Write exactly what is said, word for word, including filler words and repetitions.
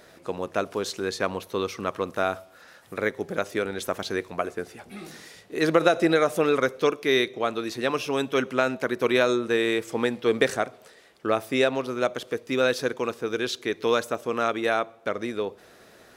Como tal, pues le deseamos todos una pronta recuperación en esta fase de convalecencia. Es verdad, tiene razón el rector, que cuando diseñamos en su momento el Plan Territorial de Fomento en Béjar, lo hacíamos desde la perspectiva de ser conocedores que toda esta zona había perdido